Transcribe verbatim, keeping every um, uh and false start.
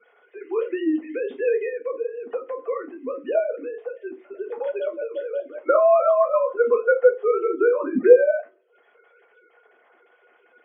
Cette fois-ci, j'imaginais qu'il n'y avait pas de popcorn, c'est pas de bière, mais ça c'est pas de comme ça. Non, non, non, c'est pas tout à fait ça, je veux dire, on était...